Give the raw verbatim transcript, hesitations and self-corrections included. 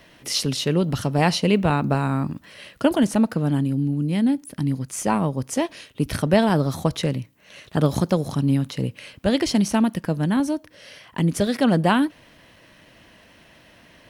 שלשלות בחוויה שלי, ב, ב... קודם כל אני שמה כוונה, אני מעוניינת, אני רוצה או רוצה להתחבר להדרכות שלי, להדרכות הרוחניות שלי. ברגע שאני שמה את הכוונה הזאת, אני צריך גם לדעת,